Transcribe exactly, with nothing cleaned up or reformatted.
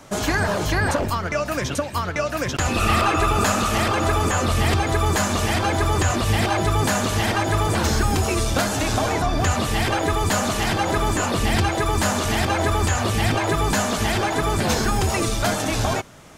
Sure, sure. So on a delicious. So on a delicious. Electables, electables, electables, electables, electables, electables. Show these thirsty boys a world. Electables, electables, electables, electables, electables, electables, electables. Show these thirsty boys.